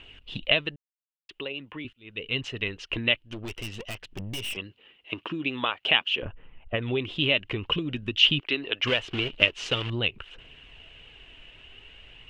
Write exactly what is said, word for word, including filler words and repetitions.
He evidently explained briefly the incidents connected with his expedition, including my capture, and when he had concluded, the chieftain addressed me at some length.